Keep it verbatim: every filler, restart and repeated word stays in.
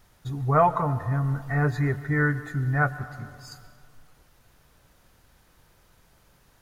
welcomed him as he appeared to Nephites.